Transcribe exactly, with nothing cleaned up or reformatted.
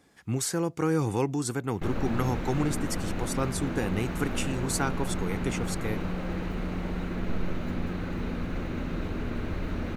Muselo pro jeho volbu zvednout ruku mnoho komunistických poslanců té nejtvrdší husákovsko-jakešovské